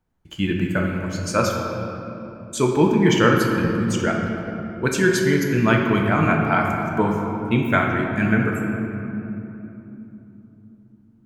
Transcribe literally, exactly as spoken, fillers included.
the key to becoming more successful. So both of your startups have been bootstrapped. What's your experience been like going down that path with both Team Foundry and Memberful?